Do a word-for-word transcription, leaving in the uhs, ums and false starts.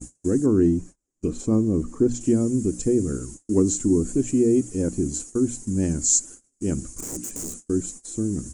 Gregory, the son of Christian the tailor, was to officiate at his first Mass and preach his first sermon.